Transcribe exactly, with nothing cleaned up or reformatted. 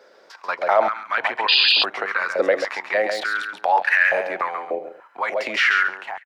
Like, um, my people are always portrayed as the Mexican gangsters, bald head, you know, white t-shirt,